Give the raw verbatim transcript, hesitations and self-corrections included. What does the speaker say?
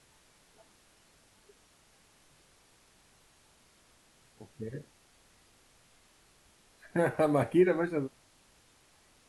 اوكي. ما اكيد يا باشا.